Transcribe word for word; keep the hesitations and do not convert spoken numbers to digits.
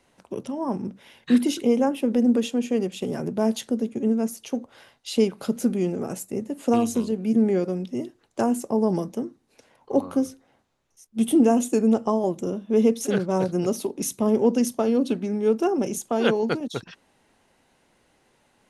O, tamam mı? Müthiş eylem. Şöyle benim başıma şöyle bir şey geldi. Belçika'daki üniversite çok şey katı bir üniversiteydi. Hı hı. Fransızca bilmiyorum diye ders alamadım. O Aa. kız bütün derslerini aldı ve hepsini verdi. Nasıl İspanyol, o da İspanyolca bilmiyordu ama İspanyol olduğu için